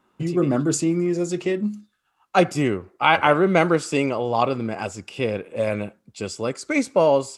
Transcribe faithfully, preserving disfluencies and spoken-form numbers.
You T V. Remember seeing these as a kid? I do. I, I remember seeing a lot of them as a kid, and just like Spaceballs,